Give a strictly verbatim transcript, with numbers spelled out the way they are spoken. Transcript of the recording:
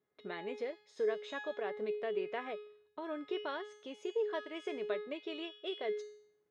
manager सुरक्षा को प्राथमिकता देता है और उनके पास किसी भी खतरे से निपटने के लिए एक अच्छा